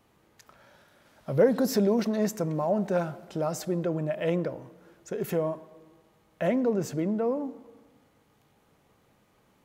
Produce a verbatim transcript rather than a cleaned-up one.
A very good solution is to mount the glass window in an angle. So if you angle this window